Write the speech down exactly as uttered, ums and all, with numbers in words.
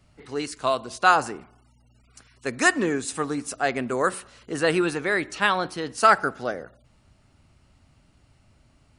police called the Stasi. The good news for Lutz Eigendorf is that he was a very talented soccer player.